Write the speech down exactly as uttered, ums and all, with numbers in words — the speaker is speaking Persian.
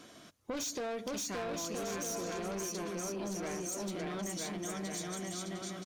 هشدار که سرمایه سودای جهان است، چنانش